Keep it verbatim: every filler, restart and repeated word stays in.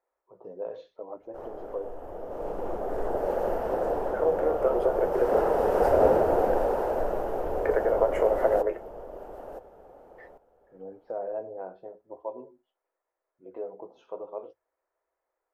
ما تقلقش طبعا هتلاقي كويس. ممكن ابدا مذاكره كده كده كده ما عنديش ولا حاجه اعملها. اليوم ساعة يعني عشان تبقى فاضي، اللي كده ما كنتش فاضي خالص.